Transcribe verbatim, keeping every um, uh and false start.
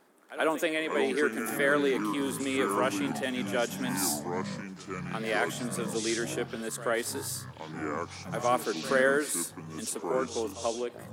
I don't think anybody here can fairly accuse me of rushing to any judgments on the actions of the leadership in this crisis. I've offered prayers and support, both public